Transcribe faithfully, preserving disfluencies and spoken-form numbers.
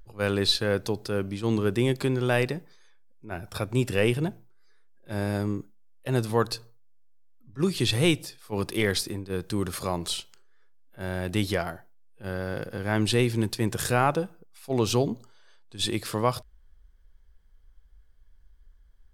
nog wel eens uh, tot uh, bijzondere dingen kunnen leiden. Nou, het gaat niet regenen. Um, en het wordt bloedjesheet voor het eerst in de Tour de France uh, dit jaar. Uh, ruim zevenentwintig graden, volle zon. Dus ik verwacht